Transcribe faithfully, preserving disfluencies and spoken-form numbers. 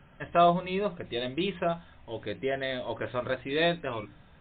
Estados Unidos, que tienen visa o que tienen o que son residentes o